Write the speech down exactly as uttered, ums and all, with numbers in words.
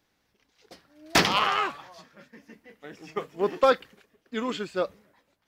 Вот так и рушился